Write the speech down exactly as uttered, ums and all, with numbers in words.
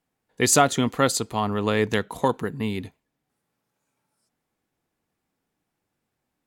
They sought to impress upon R'lyeh their corporate need.